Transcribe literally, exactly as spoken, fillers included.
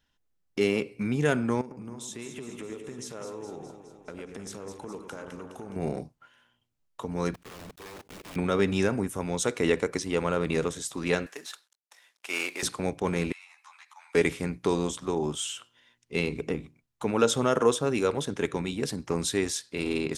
Eh, mira, no, no sé, yo, yo había pensado, había pensado colocarlo como, como de pronto en una avenida muy famosa que hay acá que se llama la Avenida de los Estudiantes, que es como ponerle convergen todos los, eh, eh, como la zona rosa, digamos, entre comillas, entonces eh,